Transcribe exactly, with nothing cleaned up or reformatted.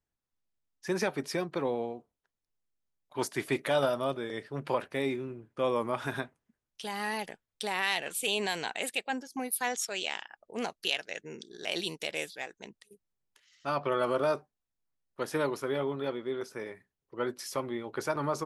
Ciencia ficción, pero justificada, ¿no? De un porqué y un todo, ¿no? Claro, claro, sí, no, no, es que cuando es muy falso ya uno pierde el el interés realmente. No, pero la verdad, pues sí me gustaría algún día vivir ese apocalipsis zombie, aunque sea nomás